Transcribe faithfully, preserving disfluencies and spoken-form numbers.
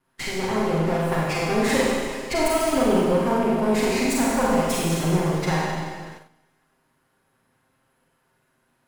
是二元的法治关税，正在利用美国高率关税生效后的全球贸易战。